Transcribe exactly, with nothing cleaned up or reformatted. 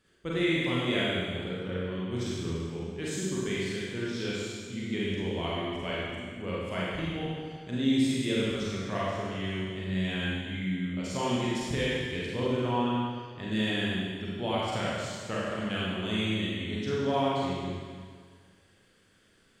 But they finally added a multiplayer mode, which is really cool. It's super basic. There's just you can get into a lobby with five p- well, five people, and then you see the other person across from you, and then you a song gets picked, gets voted on, and then the blocks start start coming down the lane, and you hit your blocks. And you